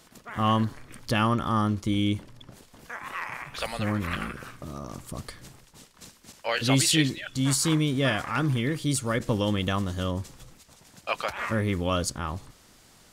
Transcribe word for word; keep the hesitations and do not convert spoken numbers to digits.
Um, down on the... Some other corner. Uh, fuck. Or do you, see, you? do you see me? Yeah, I'm here. He's right below me down the hill. Okay. Or he was. Ow.